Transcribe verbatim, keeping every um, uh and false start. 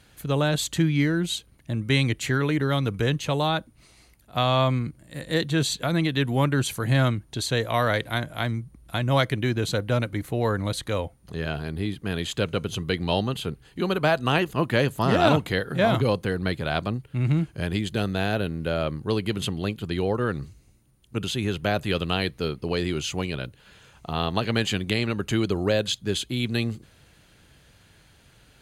for the last two years and being a cheerleader on the bench a lot, um, it just I think it did wonders for him to say, all right, I, I'm I know I can do this. I've done it before, and let's go. Yeah, and he's man, he stepped up in some big moments. And you want me to bat ninth? Okay, fine. Yeah. I don't care. Yeah. I'll go out there and make it happen. Mm-hmm. And he's done that and um, really given some link to the order. And good to see his bat the other night, the, the way he was swinging it. Um, like I mentioned, game number two of the Reds this evening.